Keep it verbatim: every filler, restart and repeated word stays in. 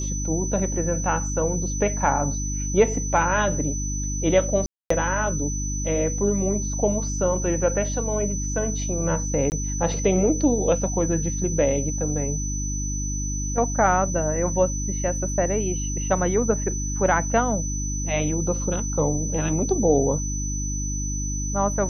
substituta, representação dos pecados. E esse padre, ele é considerado é, por muitos como santo, eles até chamam ele de santinho na série. Acho que tem muito essa coisa de Fleabag também. Chocada, eu vou assistir essa série aí, chama Hilda Furacão? É, Hilda Furacão, ela é muito boa. Nossa, eu